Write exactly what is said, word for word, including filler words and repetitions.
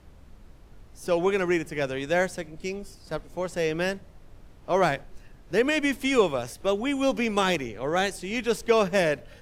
So we're going to read it together. Are you there? Second Kings chapter four. Say amen. All right. There may be few of us, but we will be mighty. All right. So you just go ahead